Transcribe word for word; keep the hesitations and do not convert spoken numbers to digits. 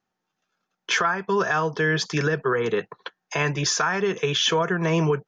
Tribal elders deliberated, and decided a shorter name would